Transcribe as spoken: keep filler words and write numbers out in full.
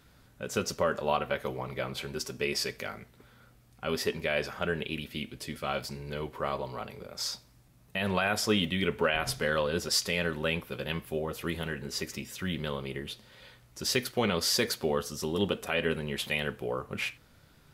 That sets apart a lot of Echo one guns from just a basic gun. I was hitting guys one hundred eighty feet with two fives, no problem running this. And lastly, you do get a brass barrel. It is a standard length of an M four, three hundred sixty-three millimeters. It's a six point oh six bore, so it's a little bit tighter than your standard bore, which